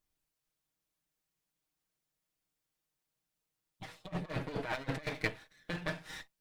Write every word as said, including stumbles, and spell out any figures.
على تكة.